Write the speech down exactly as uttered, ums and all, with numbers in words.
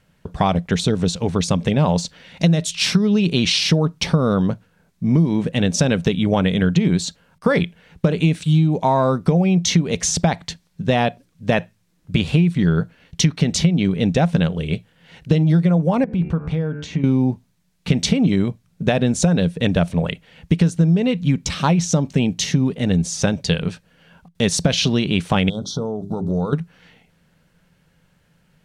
product or service over something else. And that's truly a short-term move and incentive that you want to introduce, great. But if you are going to expect that that behavior to continue indefinitely, then you're going to want to be prepared to continue that incentive indefinitely. Because the minute you tie something to an incentive, especially a financial reward,